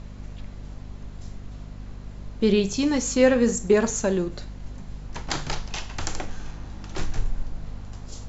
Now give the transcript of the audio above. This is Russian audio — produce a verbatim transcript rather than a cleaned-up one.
перейти на сервис сбер салют